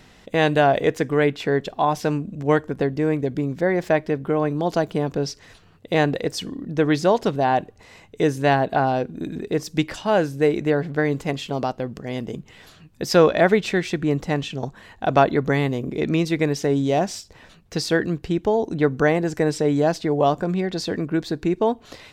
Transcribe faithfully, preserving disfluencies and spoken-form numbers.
And uh, it's a great church, awesome work that they're doing. They're being very effective, growing multi-campus. And it's the result of that is that uh, it's because they, they're very intentional about their branding. So every church should be intentional about your branding. It means you're going to say yes to certain people. Your brand is going to say, yes, you're welcome here to certain groups of people.